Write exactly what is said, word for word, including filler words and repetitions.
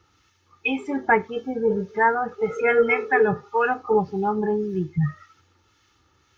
Es el paquete dedicado especialmente a los foros como su nombre indica.